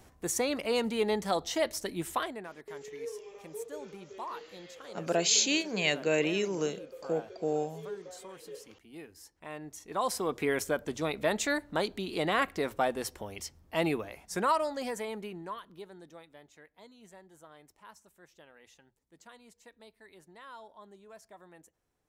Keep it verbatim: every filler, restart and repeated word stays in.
The same A M D and Intel chips that you find in other countries can still be bought in China. Обращение гориллы Коко. And it also appears that the joint venture might be inactive by this point anyway. So not only has A M D not given the joint venture any Zen designs past the first generation, the Chinese chip maker is now on the U S government's